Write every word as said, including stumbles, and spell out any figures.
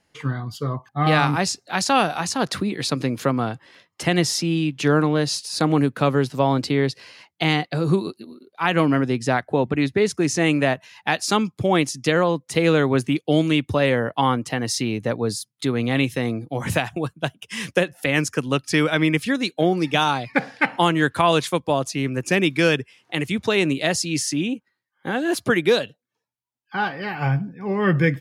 round. So um, yeah, I, I saw I saw a tweet or something from a Tennessee journalist, someone who covers the Volunteers, and who I don't remember the exact quote, but he was basically saying that at some points Darrell Taylor was the only player on Tennessee that was doing anything or that like that fans could look to. I mean, if you're the only guy on your college football team that's any good, and if you play in the S E C, uh, that's pretty good. Uh, yeah, or a Big